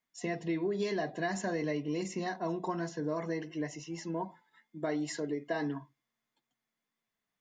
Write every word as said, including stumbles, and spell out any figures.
Se atribuye la traza de la iglesia a un conocedor del clasicismo vallisoletano.